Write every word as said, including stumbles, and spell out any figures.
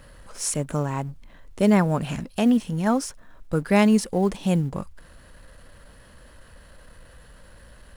said the lad. "Then I won't have anything else but Granny's old hymn book."